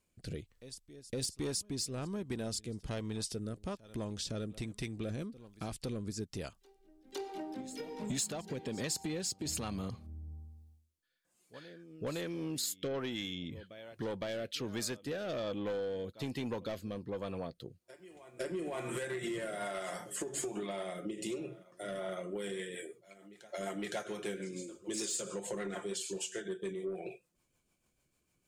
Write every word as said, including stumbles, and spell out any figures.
three S P S Pislama bin asking Prime Minister Napak Plong Sharam Ting Ting Blahem after long visit here. You stop with them S P S Pislama. One em story blo bayrachu visit ya lo Ting Ting blo government blo Vanuatu. Let me one very uh, fruitful uh, meeting uh, where uh, Mikato Minister blo Foreign Affairs blo Australia Penny Wong.